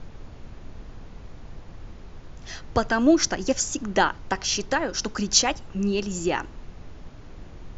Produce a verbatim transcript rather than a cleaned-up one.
Потому что я всегда так считаю, что кричать нельзя.